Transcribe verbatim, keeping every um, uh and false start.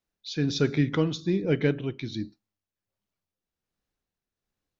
Sense que hi consti aquest requisit.